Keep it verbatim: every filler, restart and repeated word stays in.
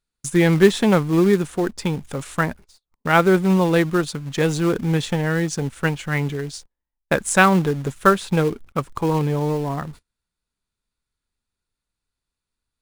was the ambition of Louis the Fourteenth of France, rather than the labors of Jesuit missionaries and French rangers, that sounded the first note of colonial alarm.